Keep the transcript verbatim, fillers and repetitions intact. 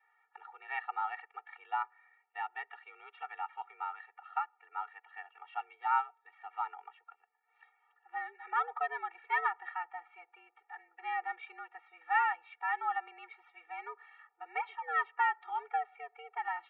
אנחנו נראה איך המערכת מתחילה לאבד את החיוניות שלה ולהפוך ממערכת אחת למערכת אחרת, למשל מיער לסוואנה או משהו כזה. אבל אמרנו קודם, עוד לפני המהפכה התעשייתית, בני האדם שינו את הסביבה, השפענו על המינים שסביבנו. במה שונה ההשפעה הטרום תעשייתית על ההשפעה